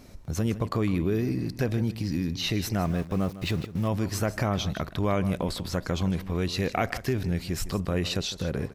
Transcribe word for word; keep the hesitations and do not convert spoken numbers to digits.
zaniepokoiły. Te wyniki dzisiaj znamy. Ponad pięćdziesiąt nowych zakażeń. Aktualnie osób zakażonych w powiecie aktywnych jest sto dwadzieścia cztery.